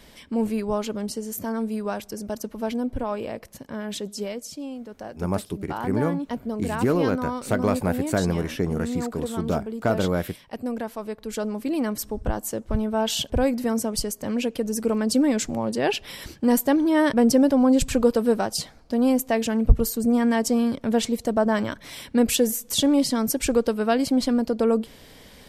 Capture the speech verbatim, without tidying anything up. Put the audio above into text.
mówiło, żebym się zastanowiła, że to jest bardzo poważny projekt, że dzieci do, do На мосту перед Кремлем и сделал это, согласно официальному решению российского суда. Кадровый офицер. Etnografowie, którzy odmówili nam współpracy, ponieważ projekt wiązał się z tym, że kiedy zgromadzimy już młodzież, następnie będziemy tą młodzież przygotowywać. To nie jest tak, że oni po prostu z dnia na dzień weszli w te badania. My przez trzy miesiące przygotowywaliśmy się metodologicznie.